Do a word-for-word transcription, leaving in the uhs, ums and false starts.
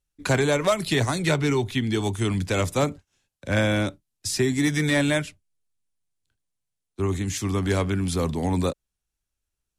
kareler var ki hangi haberi okuyayım diye bakıyorum bir taraftan. Ee, sevgili dinleyenler, dur bakayım, şurada bir haberimiz vardı, onu da